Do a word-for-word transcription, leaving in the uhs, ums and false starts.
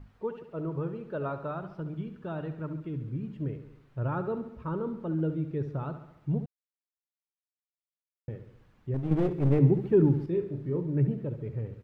कुछ अनुभवी कलाकार संगीत कार्यक्रम के बीच में रागम थानम पल्लवी के साथ मुख्य हैं, यदि वे इन्हें मुख्य रूप से उपयोग नहीं करते हैं।